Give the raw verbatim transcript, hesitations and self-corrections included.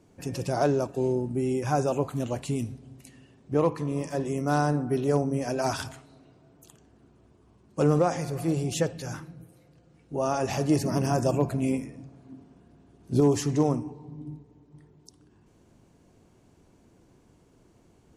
تتعلق بهذا الركن الركين، بركن الإيمان باليوم الآخر، والمباحث فيه شتى، والحديث عن هذا الركن ذو شجون.